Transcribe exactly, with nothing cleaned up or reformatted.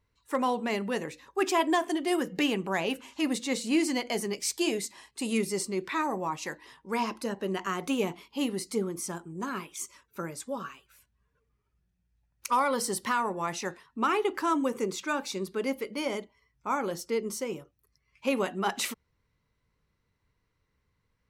from Old Man Withers, which had nothing to do with being brave. He was just using it as an excuse to use this new power washer, wrapped up in the idea he was doing something nice for his wife. Arliss's power washer might have come with instructions, but if it did, Arliss didn't see them. He wasn't much for